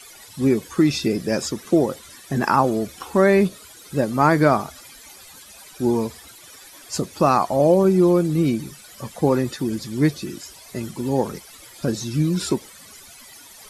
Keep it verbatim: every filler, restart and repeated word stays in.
We appreciate that support. And I will pray that my God will supply all your needs according to his riches and glory, because you support